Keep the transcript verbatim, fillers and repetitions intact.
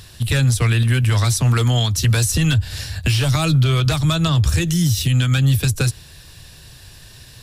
week-end sur les lieux du rassemblement anti-bassine. Gérald Darmanin prédit une manifestation